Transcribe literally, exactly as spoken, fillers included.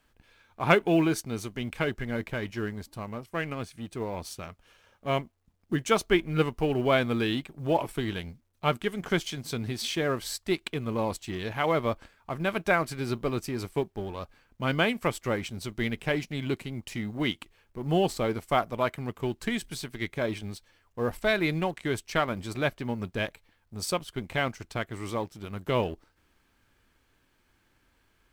I hope all listeners have been coping okay during this time. That's very nice of you to ask, Sam. Um, we've just beaten Liverpool away in the league. What a feeling. I've given Christensen his share of stick in the last year. However, I've never doubted his ability as a footballer. My main frustrations have been occasionally looking too weak, but more so the fact that I can recall two specific occasions where a fairly innocuous challenge has left him on the deck and the subsequent counter-attack has resulted in a goal.